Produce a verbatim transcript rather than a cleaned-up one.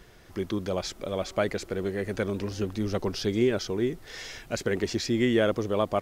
L'amplitud de l'espai que esperem que aquest era un dels objectius a aconseguir, a assolir. Esperem que així sigui i ara doncs, ve la part